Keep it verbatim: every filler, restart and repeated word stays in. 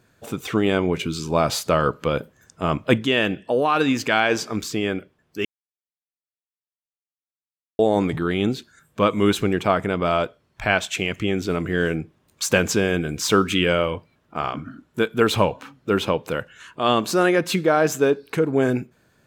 at three M, which was his last start. But um, again, a lot of these guys I'm seeing they on the greens. But Moose, when you're talking about past champions, and I'm hearing Stenson and Sergio, um, th- there's hope. There's hope there. Um, so then I got two guys that could win.